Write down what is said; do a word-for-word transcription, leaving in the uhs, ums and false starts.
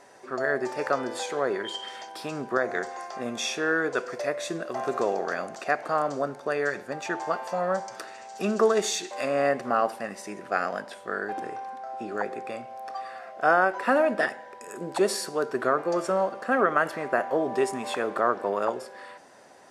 Prepare to take on the destroyers, King Breaker, and ensure the protection of the Goal Realm. Capcom one-player adventure platformer, English and mild fantasy violence for the E-rated game. Uh, kind of that, just what the gargoyles and all, kind of reminds me of that old Disney show Gargoyles.